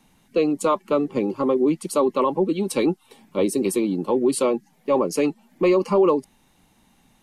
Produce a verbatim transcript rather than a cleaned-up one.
定習近平係咪會接受特朗普嘅邀請？喺星期四嘅研討會上，邱文勝未有透露